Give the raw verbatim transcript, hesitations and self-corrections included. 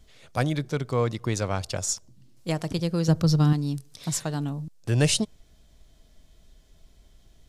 Paní doktorko, děkuji za váš čas. Já taky děkuji za pozvání. Nashledanou. Dnešní